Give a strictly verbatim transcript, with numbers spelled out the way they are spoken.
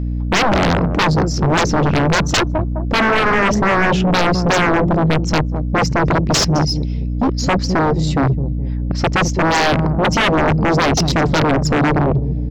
Пользуется мессенджером WhatsApp, по-моему, если я не ошибаюсь, да, он был WhatsApp, мы с ним переписывались, и, собственно, все. Соответственно, мотивы, вы знаете всю информацию о регуле.